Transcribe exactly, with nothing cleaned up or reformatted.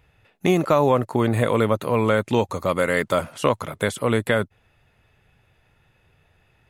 Niin kauan kuin he olivat olleet luokkakavereita, Sokrates oli käyttänyt